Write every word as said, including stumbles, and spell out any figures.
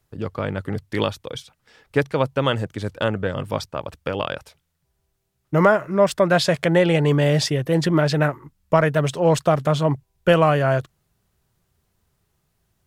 joka ei näkynyt tilastoissa. Ketkä ovat tämänhetkiset N B A:n vastaavat pelaajat? No mä nostan tässä ehkä neljä nimeä esiin. Et ensimmäisenä pari tämmöistä All-Star-tason pelaajaa,